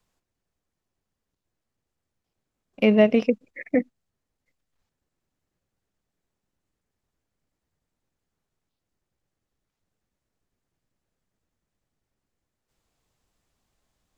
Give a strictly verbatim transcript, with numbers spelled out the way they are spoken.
ايه ده ليه كده؟